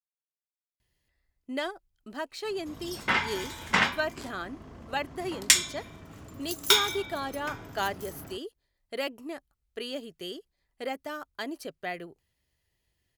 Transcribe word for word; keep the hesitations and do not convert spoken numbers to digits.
న భక్షయంతి యే త్వర్థాన్ వర్ధయంతి చ నిత్యాధికారా కార్యస్తే రజ్ఞ ప్రియహితే రతా అని చెప్పాడు.